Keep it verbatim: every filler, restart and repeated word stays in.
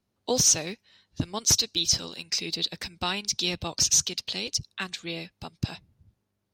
Also, the Monster Beetle included a combined gearbox skid plate and rear bumper.